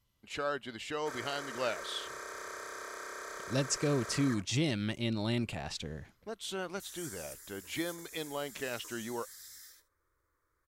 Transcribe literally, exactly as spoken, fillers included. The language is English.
In charge of the show behind the glass. Let's go to Jim in Lancaster. Let's uh, let's do that. Uh, Jim in Lancaster, you are